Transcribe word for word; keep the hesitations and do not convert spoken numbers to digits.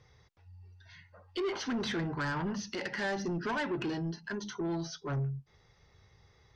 In its wintering grounds it occurs in dry woodland and tall scrub.